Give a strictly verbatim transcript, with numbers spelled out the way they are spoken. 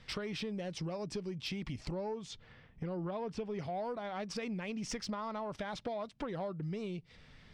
penetration that's relatively cheap. He throws, you know, relatively hard. I, I'd say ninety-six mile an hour fastball. That's pretty hard to me.